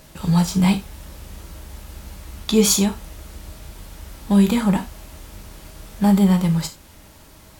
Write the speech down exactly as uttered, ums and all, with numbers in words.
おまじない。牛脂よ、おいでほら、なでなでもし